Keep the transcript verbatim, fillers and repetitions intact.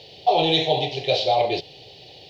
او uniform diplicus garbage